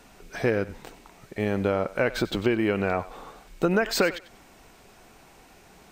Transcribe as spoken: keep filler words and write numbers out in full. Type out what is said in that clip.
ahead and uh, exit the video now. The next section